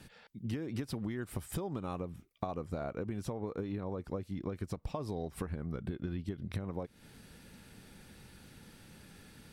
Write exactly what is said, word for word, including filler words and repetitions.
get, gets a weird fulfillment out of out of that. I mean, it's all, you know, like like he like it's a puzzle for him that that he get kind of like.